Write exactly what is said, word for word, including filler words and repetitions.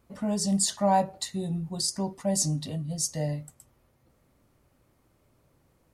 Emperor's inscribed tomb was still present in his day.